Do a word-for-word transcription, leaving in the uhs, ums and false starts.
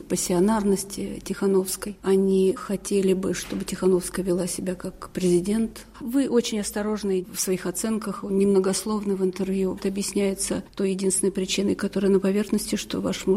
пассионарности Тихановской. Они хотели бы, чтобы Тихановская вела себя как президент. Вы очень осторожны в своих оценках, немногословны в интервью. Это объясняется той единственной причиной, которая на поверхности, что ваш муж